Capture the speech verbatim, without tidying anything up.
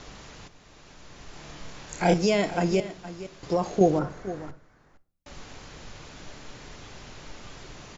А я, а я, а я плохого.